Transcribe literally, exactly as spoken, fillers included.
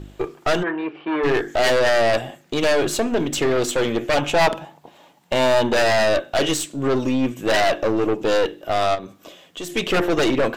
underneath here, I, uh, you know, some of the material is starting to bunch up, and uh, I just relieved that a little bit. Um, just be careful that you don't